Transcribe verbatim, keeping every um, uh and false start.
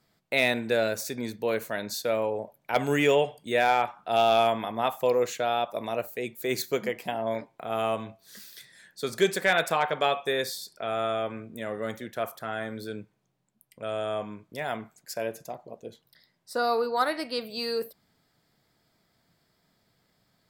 and uh, Sydney's boyfriend. So I'm real, yeah. Um, I'm not Photoshopped. I'm not a fake Facebook account. Um, so it's good to kind of talk about this. Um, you know, we're going through tough times, and um, yeah, I'm excited to talk about this. So we wanted to give you